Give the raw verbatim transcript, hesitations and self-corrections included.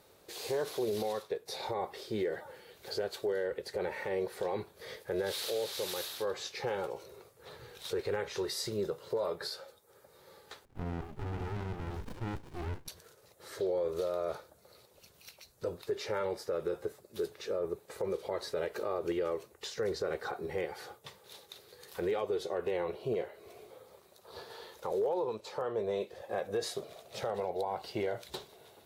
Carefully mark the top here, because that's where it's going to hang from, and that's also my first channel, so you can actually see the plugs for the the, the channels, the the, the, the, uh, the from the parts that I uh, the uh, strings that I cut in half, and the others are down here. Now all of them terminate at this terminal block here,